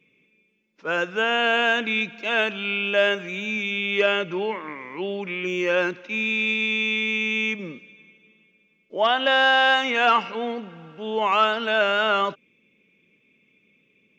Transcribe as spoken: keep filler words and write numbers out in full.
فذلك الذي يدع اليتيم ولا يحض على